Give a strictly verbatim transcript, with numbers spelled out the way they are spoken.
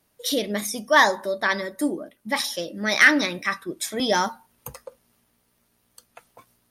Sicr methu gweld o dan y dŵr, felly mae angen cadw trio.